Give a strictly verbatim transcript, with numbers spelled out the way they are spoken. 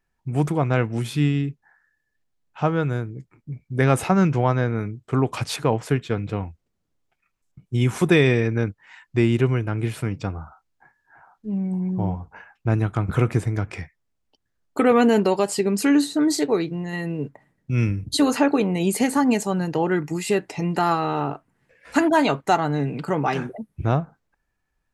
모두가 날 무시하면은 내가 사는 동안에는 별로 가치가 없을지언정 이 후대에는 내 이름을 남길 수는 있잖아. 음, 어, 난 약간 그렇게 생각해. 그러면은 너가 지금 술, 숨 쉬고 있는, 음, 쉬고 살고 있는 이 세상에서는 너를 무시해도 된다, 상관이 없다라는 그런 마인드? 나?